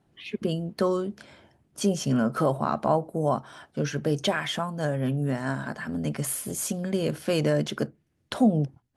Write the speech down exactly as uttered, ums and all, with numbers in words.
视频都进行了刻画，包括就是被炸伤的人员啊，他们那个撕心裂肺的这个痛。